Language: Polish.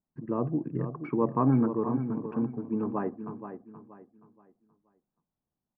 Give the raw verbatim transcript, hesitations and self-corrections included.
Zbladł, jak przyłapany na gorącym uczynku winowajca.